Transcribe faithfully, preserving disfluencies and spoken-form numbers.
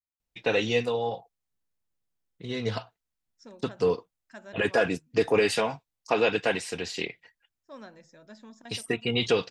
言ったら家の、家には、そう、飾、ちょっと、飾れたり、れはする。デコレーション飾れたりするし、そうなんですよ。私も最初飾一石二鳥っ